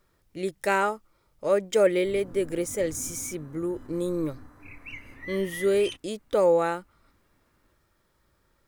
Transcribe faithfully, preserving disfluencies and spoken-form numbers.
Lika ojo lele degree celsius blu ninho. Nzoe itoa